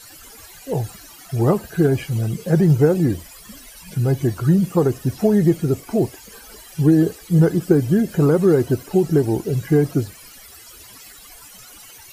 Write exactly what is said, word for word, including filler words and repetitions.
of wealth creation and adding value to make a green product before you get to the port, where, you know, if they do collaborate at port level and create this